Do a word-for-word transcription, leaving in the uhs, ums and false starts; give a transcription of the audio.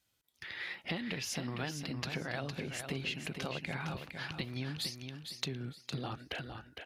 Henderson went into the railway station to telegraph the news to London.